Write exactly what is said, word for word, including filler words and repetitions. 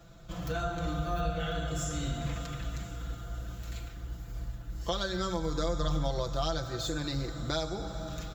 باب من قال بعد التسليم. قال الإمام أبو داود رحمه الله تعالى في سننه: باب